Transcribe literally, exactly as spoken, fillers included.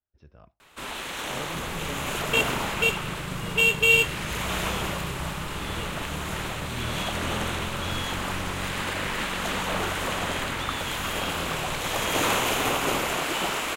et cetera.